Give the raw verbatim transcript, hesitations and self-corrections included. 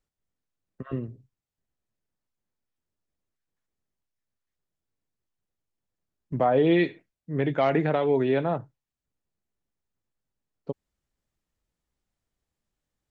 हम्म। भाई मेरी गाड़ी खराब हो गई है ना। तो